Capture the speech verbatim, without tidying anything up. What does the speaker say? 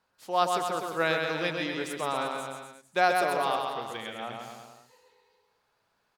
Philosopher friend Lindy responds, "That's a rock, Hosanna."